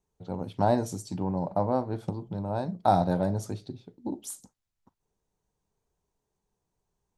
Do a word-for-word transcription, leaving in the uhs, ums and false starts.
Aber ich meine, es ist die Donau. Aber wir versuchen den Rhein. Ah, der Rhein ist richtig. Ups.